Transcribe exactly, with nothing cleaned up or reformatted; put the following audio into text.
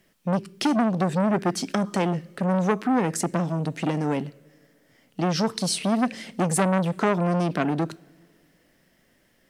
Mais qu'est donc devenu le petit Untel, que l'on ne voit plus avec ses parents depuis la Noël? Les jours qui suivent, l'examen du corps mené par le docteur